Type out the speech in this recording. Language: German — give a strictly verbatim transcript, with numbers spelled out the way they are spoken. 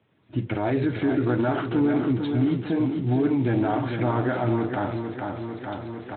Die Preise für Übernachtungen und Mieten wurden der Nachfrage angepasst.